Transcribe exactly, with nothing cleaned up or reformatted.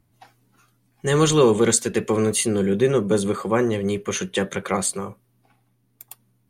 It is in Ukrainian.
Неможливо виростити повноцінну людину без виховання в ній почуття прекрасного.